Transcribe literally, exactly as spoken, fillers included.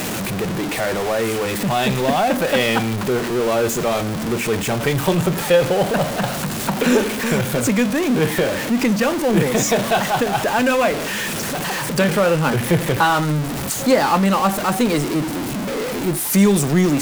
can get a bit carried away when he's playing live and don't realise that I'm literally jumping on the pedal. That's a good thing. Yeah. You can jump on this. Oh, no, wait. Don't try it at home. Um, yeah, I mean, I, th I think it, it, it feels really